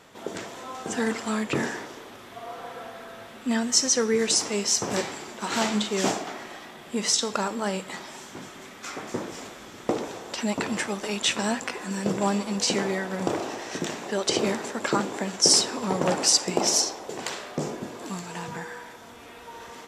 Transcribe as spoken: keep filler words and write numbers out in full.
Third larger. Now this is a rear space, but behind you, you've still got light. Tenant-controlled H V A C, and then one interior room built here for conference or workspace.